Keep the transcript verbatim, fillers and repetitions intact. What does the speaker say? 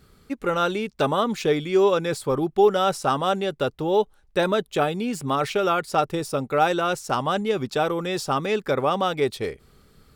પ્રણાલી તમામ શૈલીઓ અને સ્વરૂપોના સામાન્ય તત્વો તેમજ ચાઈનીઝ માર્શલ આર્ટ સાથે સંકળાયેલા સામાન્ય વિચારોને સામેલ કરવા માંગે છે.